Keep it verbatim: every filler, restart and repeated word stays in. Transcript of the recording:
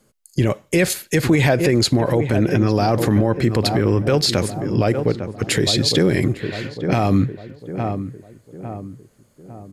you know, if if we had if, things more open and allowed for more people to be able to build stuff like what, what Tracy's doing, um, um, um,